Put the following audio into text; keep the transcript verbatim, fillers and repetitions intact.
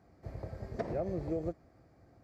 Yalnız yolda